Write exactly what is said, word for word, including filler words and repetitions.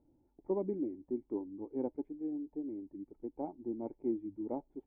Probabilmente il tondo era precedentemente di proprietà dei marchesi Durazzo